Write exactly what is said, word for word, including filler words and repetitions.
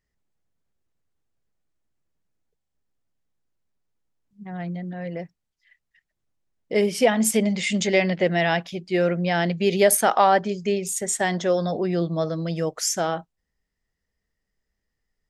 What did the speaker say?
Aynen öyle. E, Yani senin düşüncelerini de merak ediyorum. Yani bir yasa adil değilse sence ona uyulmalı mı yoksa?